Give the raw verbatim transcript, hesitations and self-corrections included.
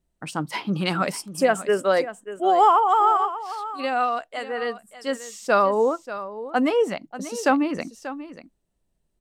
or something, you know, it's just this like, just this, like whoa, you know, and you know, then it's and just, it's so, just so amazing. amazing. It's just so amazing. It's just so amazing.